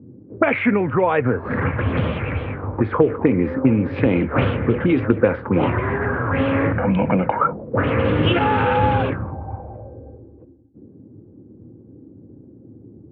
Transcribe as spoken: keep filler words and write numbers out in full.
Professional drivers. This whole thing is insane, but he is the best one. I'm not gonna quit. No!